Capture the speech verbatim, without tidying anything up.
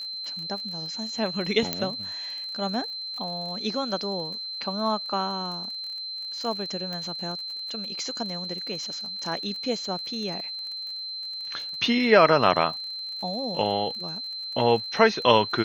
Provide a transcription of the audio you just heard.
정답은 나도 사실 잘 모르겠어. 어. 그러면 어 이건 나도 경영학과 수업을 들으면서 배웠 좀 익숙한 내용들이 꽤 있었어. 자, 이피에스와 피이알. 피이알은 알아. 오, 어, 뭐야? 어, 프라이스, 어, 그